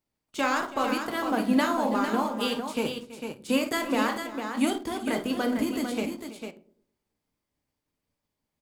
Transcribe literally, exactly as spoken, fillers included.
ચાર પવિત્ર મહિનાઓમાંનો એક છે, જે દરમિયાન યુદ્ધ પ્રતિબંધિત છે.